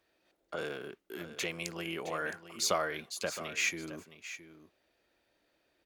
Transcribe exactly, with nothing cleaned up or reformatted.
uh, Jamie Lee or I'm sorry, Stephanie Shu.